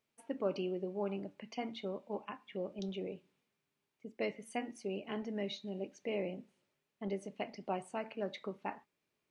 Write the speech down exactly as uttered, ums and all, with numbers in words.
the body with a warning of potential or actual injury. It is both a sensory and emotional experience and is affected by psychological factors